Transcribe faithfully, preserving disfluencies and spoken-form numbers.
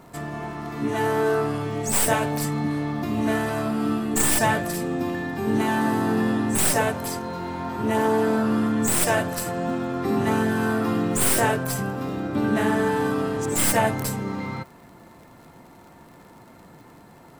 Nam Sat, Nam Sat, Nam Sat, Nam Sat, Nam Sat, Nam Sat.